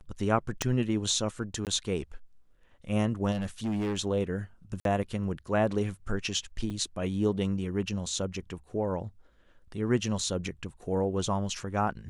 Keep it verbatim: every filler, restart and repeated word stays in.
but the opportunity was suffered to escape, and when, a few years later, the Vatican would gladly have purchased peace by yielding the original subject of quarrel, the original subject of quarrel was almost forgotten.